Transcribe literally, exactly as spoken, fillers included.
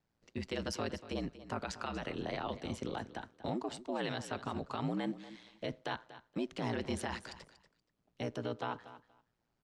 Yhtiöltä soitettiin takas kaverille ja oltiin sillä, että onko puhelimessa Kamu Kamunen, että mitkä helvetin sähköt. Että tota,